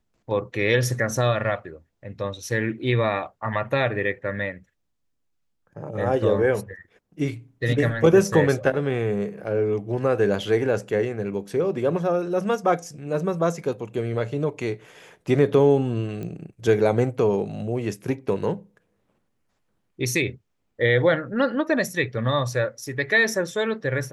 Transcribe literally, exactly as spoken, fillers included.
porque él se cansaba rápido, entonces él iba a matar directamente. Ah, ya veo. Entonces, ¿Y me técnicamente puedes es eso. comentarme alguna de las reglas que hay en el boxeo? Digamos, a- las más, bax- las más básicas, porque me imagino que tiene todo un reglamento muy estricto, ¿no? Y sí, eh, bueno, no, no tan estricto, ¿no? O sea, si te caes al suelo, te restan